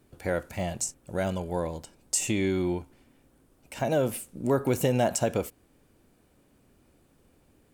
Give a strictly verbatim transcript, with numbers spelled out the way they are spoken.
a pair of pants around the world to kind of work within that type of